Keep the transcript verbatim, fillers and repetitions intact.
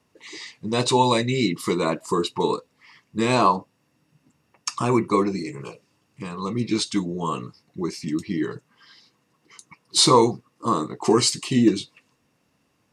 And that's all I need for that first bullet. Now, I would go to the internet, and let me just do one with you here. So, uh, of course, the key is